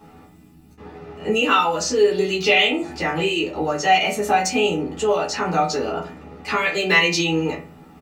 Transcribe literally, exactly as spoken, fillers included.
你好，我是 Lily Jane 蒋丽，我在 S S I Team 做倡导者 ，currently managing